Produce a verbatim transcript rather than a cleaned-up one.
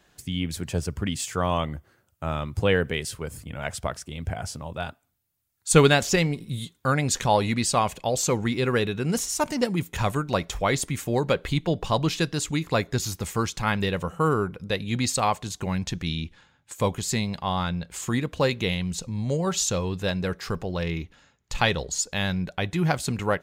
Thieves, which has a pretty strong um, player base with, you know, Xbox Game Pass and all that. So in that same earnings call, Ubisoft also reiterated, and this is something that we've covered like twice before, but people published it this week like this is the first time they'd ever heard, that Ubisoft is going to be focusing on free-to-play games more so than their triple A titles. And I do have some direct